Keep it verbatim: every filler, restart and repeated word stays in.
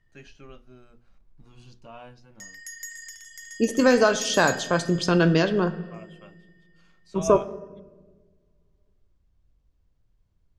textura de, de vegetais, nem nada. E se tiveres olhos fechados, faz-te impressão na mesma? Faz, faz. Só, só...